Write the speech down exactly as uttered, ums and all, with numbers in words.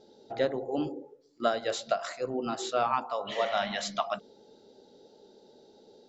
ajaluhum la yastakhiruna sa'atan wa la yastaqdim.